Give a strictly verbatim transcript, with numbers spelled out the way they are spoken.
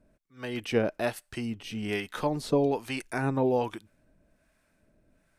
Major F P G A console, the analog